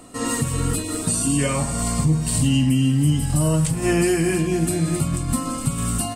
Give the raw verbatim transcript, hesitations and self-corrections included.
やっと君に会え